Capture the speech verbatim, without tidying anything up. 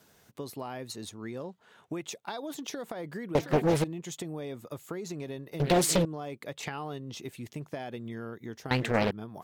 people's lives as real, which I wasn't sure if I agreed with. It was an interesting way of, of phrasing it, and, and it does seem like a challenge if you think that and you're you're trying to write a memoir.